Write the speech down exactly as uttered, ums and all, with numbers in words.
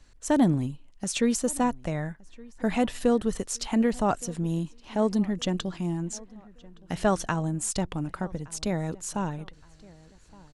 Suddenly, as Teresa sat there, her head filled with its tender thoughts of me, held in her gentle hands, I felt Alan's step on the carpeted stair outside.